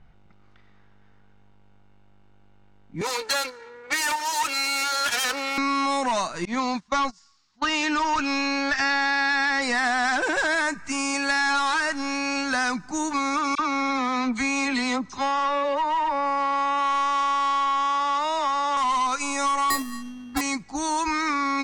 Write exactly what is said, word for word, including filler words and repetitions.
يدبر الأمر يفصل الآيات لعلكم بلقاء ربكم